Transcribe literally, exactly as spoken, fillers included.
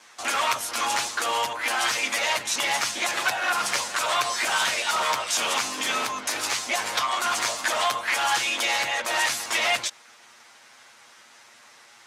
Prostu kochaj wiecznie, jak Bella pokochaj oczu miód, jak ona pokochaj niebezpiecznie.